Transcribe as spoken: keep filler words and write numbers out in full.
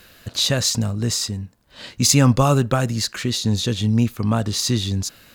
Chest, now listen. You see, I'm bothered by these Christians judging me for my decisions.